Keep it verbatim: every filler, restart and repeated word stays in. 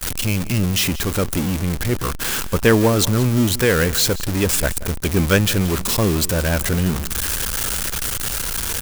came in, she took up the evening paper, but there was no news there except to the effect that the convention would close that afternoon.